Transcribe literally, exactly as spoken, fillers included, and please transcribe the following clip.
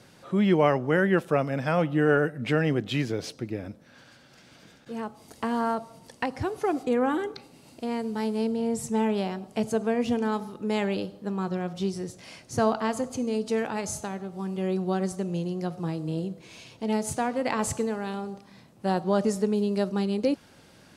who you are, where you're from, and how your journey with Jesus began. Yeah, uh, I come from Iran, and my name is Maryam. It's a version of Mary, the mother of Jesus. So as a teenager, I started wondering what is the meaning of my name. And I started asking around that what is the meaning of my name. They